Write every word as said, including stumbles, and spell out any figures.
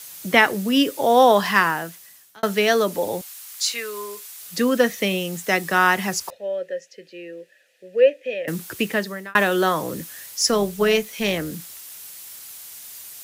that we all have available to do the things that God has called us to do with Him, because we're not alone. So with Him.